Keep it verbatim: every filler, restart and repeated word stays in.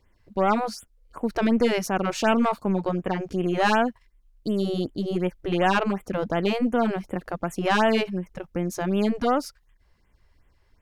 podamos justamente desarrollarnos como con tranquilidad y, y desplegar nuestro talento, nuestras capacidades, nuestros pensamientos